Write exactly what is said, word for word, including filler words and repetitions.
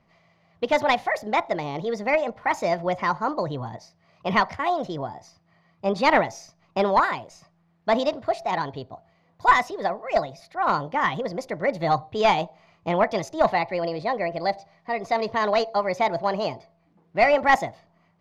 Because when I first met the man, he was very impressive with how humble he was, and how kind he was, and generous, and wise. But he didn't push that on people. Plus, he was a really strong guy. He was Mister Bridgeville, P A, and worked in a steel factory when he was younger and could lift one hundred seventy pound weight over his head with one hand. Very impressive.